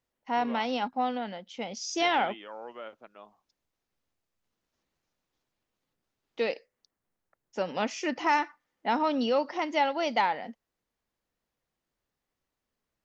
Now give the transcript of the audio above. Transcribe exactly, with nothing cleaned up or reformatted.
他对吧？满眼慌乱的劝仙儿，给个理由呗，反正对，怎么是他？然后你又看见了魏大人，